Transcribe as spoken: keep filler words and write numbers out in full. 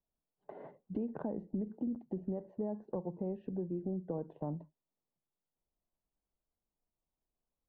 Dekra ist Mitglied des Netzwerks Europäische Bewegung Deutschland.